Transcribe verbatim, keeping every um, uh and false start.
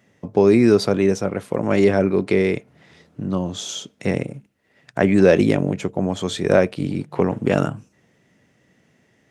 ha podido salir esa reforma y es algo que nos eh, ayudaría mucho como sociedad aquí colombiana.